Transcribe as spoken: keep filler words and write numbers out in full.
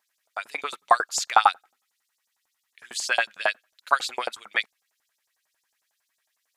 I think it was Bart Scott, who said that Carson Wentz would make